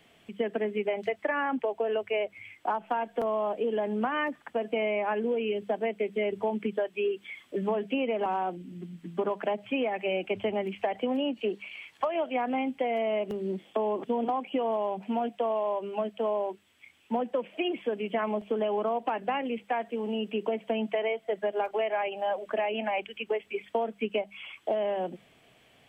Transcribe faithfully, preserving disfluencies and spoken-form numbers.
vicepresidente Trump o quello che ha fatto Elon Musk, perché a lui, sapete, c'è il compito di svoltire la burocrazia che, che c'è negli Stati Uniti. Poi ovviamente su, su un occhio molto molto molto fisso, diciamo, sull'Europa dagli Stati Uniti, questo interesse per la guerra in Ucraina e tutti questi sforzi che eh,